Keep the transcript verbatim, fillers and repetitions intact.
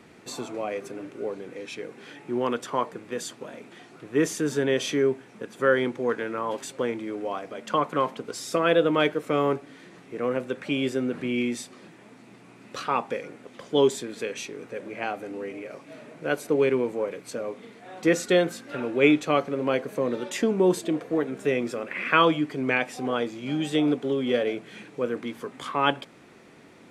This is why it's an important issue. You want to talk this way. This is an issue that's very important, and I'll explain to you why. By talking off to the side of the microphone, you don't have the P's and the B's popping, the plosives issue that we have in radio. That's the way to avoid it. So distance and the way you talk into the microphone are the two most important things on how you can maximize using the Blue Yeti, whether it be for podcast